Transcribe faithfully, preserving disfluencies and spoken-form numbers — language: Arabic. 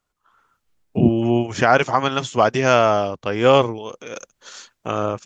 ومش عارف عمل نفسه بعديها طيار و... آه